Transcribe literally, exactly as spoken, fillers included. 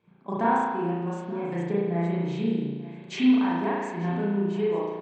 Otázky, jak vlastně bezdětné ženy žijí, čím a jak si naplňují život,